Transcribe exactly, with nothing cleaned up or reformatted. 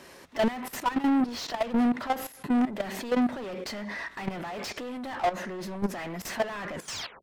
Dann erzwangen die steigenden Kosten der vielen Projekte eine weitgehende Auflösung seines Verlages.